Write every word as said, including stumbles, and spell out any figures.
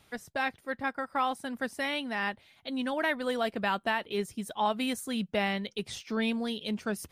respect for Tucker Carlson for saying that. And you know what I really like about that is he's obviously been extremely introspective